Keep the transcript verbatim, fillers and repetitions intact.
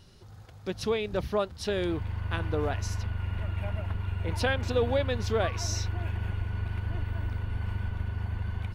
between the front two and the rest. In terms of the women's race,